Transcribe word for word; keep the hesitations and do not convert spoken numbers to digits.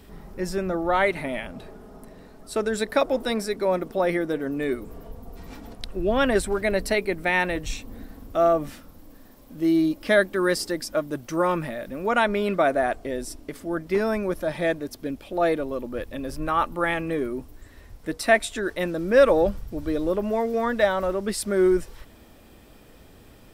is in the right hand. So there's a couple things that go into play here that are new. One is we're going to take advantage of the characteristics of the drum head. And what I mean by that is if we're dealing with a head that's been played a little bit and is not brand new, the texture in the middle will be a little more worn down, it'll be smooth.